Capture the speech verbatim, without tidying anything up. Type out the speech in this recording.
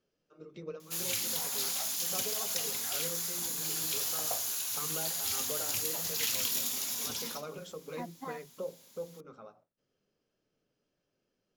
আমি রুটি বলে মনে করি একটু খেতে, তো তাদের আবার খেতে হবে, তাদের হচ্ছে এই ইডলি, ধোসা, সাম্বার, আহ, বড়া এরকম টাইপের খাবার খায়। আমার সেই খাবারগুলো সবগুলোই আচ্ছা। মানে টক টক পূর্ণ খাবার।